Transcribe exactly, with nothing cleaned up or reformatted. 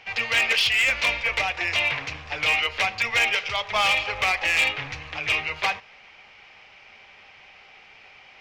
When you shake up your body, I love your fatty when you drop off your baggy. I love your fatty.